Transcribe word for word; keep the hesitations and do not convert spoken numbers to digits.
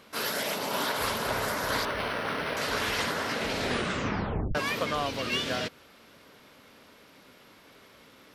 That's phenomenal, you guys.